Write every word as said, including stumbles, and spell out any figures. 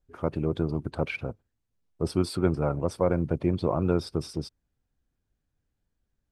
gerade die Leute so getoucht hat. Was würdest du denn sagen? Was war denn bei dem so anders, dass das